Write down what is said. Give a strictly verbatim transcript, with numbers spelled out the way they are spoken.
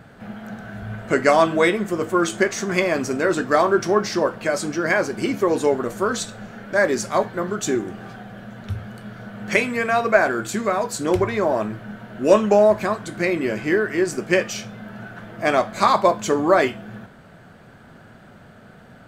Pagan waiting for the first pitch from Hands, and there's a grounder towards short. Kessinger has it. He throws over to first. That is out number two. Pena now the batter. Two outs, nobody on. One ball count to Pena. Here is the pitch. And a pop up to right.